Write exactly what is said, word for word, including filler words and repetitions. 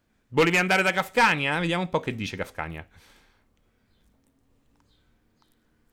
Volevi andare da Kafkania? Vediamo un po' che dice Kafkania.